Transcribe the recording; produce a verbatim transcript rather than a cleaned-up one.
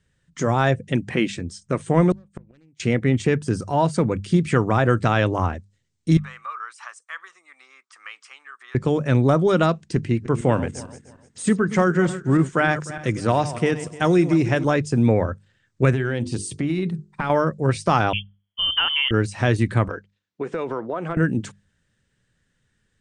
Drive, and patience. The formula for winning championships is also what keeps your ride or die alive. eBay Motors has everything you need to maintain your vehicle and level it up to peak performance. Superchargers, roof racks, exhaust kits, L E D headlights, and more. Whether you're into speed, power, or style, Motors has you covered. With over one hundred twenty